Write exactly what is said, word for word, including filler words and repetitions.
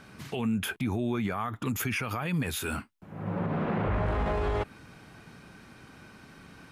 und die hohe Jagd- und Fischereimesse.